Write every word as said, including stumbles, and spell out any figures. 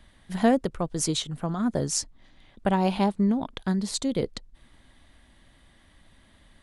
I've heard the proposition from others, but I have not understood it.